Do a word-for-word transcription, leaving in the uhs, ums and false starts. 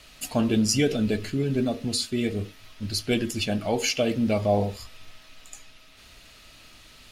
kondensiert an der kühlenden Atmosphäre und es bildet sich ein aufsteigender Rauch.